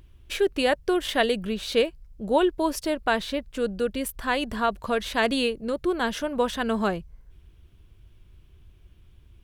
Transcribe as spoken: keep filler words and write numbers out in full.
ঊনিশশো তিয়াত্তর সালে গ্রীষ্মে গোলপোস্টের পাশের চোদ্দোটি স্থায়ী ধাপঘর সরিয়ে নতুন আসন বসানো হয়।